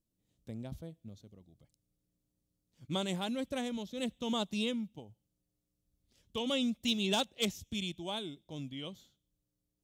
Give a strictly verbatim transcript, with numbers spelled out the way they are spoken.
Tenga fe, no se preocupe. Manejar nuestras emociones toma tiempo. Toma intimidad espiritual con Dios.